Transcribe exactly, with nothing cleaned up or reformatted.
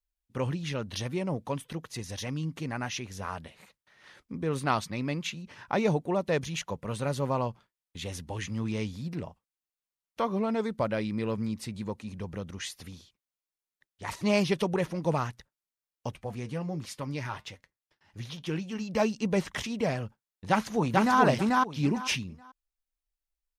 Prohlížel dřevěnou konstrukci z řemínky na našich zádech. Byl z nás nejmenší a jeho kulaté bříško prozrazovalo, že zbožňuje jídlo. Takhle nevypadají milovníci divokých dobrodružství. Jasně, že to bude fungovat, odpověděl mu místo mě Háček. Vždyť lidi lídají i bez křídel. Za svůj vynález ti ručím.